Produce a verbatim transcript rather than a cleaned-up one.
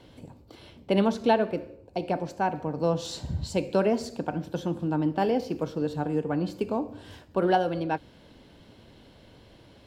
Tenemos claro que hay que apostar por dos sectores que para nosotros son fundamentales y por su desarrollo urbanístico. Por un lado, Benimaclet